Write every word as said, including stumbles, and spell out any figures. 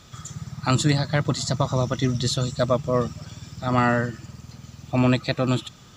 আঞ্চলিক শাখাৰ প্ৰতিষ্ঠাপক সভাপতিৰ উদ্দেশ্য শিক্ষা প্ৰাপৰ আমাৰ সমন্বয় ক্ষেত্ৰত